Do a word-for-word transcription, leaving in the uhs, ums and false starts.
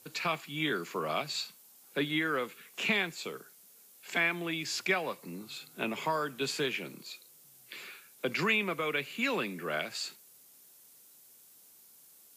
A tough year for us, a year of cancer, family skeletons, and hard decisions. A dream about a healing dress